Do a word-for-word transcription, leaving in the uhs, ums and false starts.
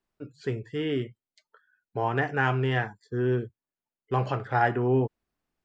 สิ่งที่หมอแนะนำเนี่ยคือลองผ่อนคลายดู